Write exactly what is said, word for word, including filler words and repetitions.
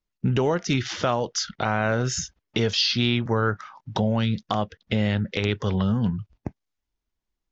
Dorothy felt as if she were going up in a balloon.